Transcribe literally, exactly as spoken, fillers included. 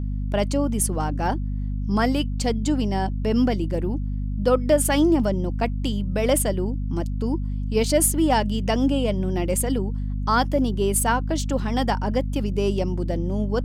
ಪ್ರಚೋದಿಸುವಾಗ, ಮಲಿಕ್ ಛಜ್ಜುವಿನ ಬೆಂಬಲಿಗರು ದೊಡ್ಡ ಸೈನ್ಯವನ್ನು ಕಟ್ಟಿ ಬೆಳೆಸಲು ಮತ್ತು ಯಶಸ್ವಿಯಾಗಿ ದಂಗೆಯನ್ನು ನಡೆಸಲು ಆತನಿಗೆ ಸಾಕಷ್ಟು ಹಣದ ಅಗತ್ಯವಿದೆ ಎಂಬುದನ್ನು ಒತ್ತಿಹೇಳಿದರು.